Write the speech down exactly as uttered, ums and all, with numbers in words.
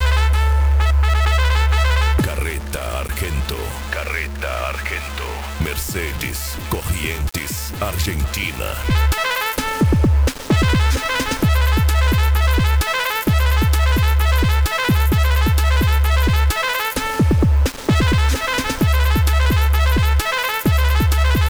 Carretta Argento, Carretta Argento, Mercedes, Corrientes, Argentina.